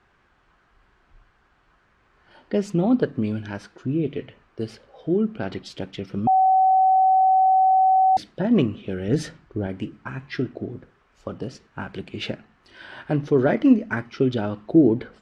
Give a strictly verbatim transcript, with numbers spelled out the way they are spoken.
Guys, now that Maven has created this whole project structure for me, pending here is to write the actual code for this application. And for writing the actual Java code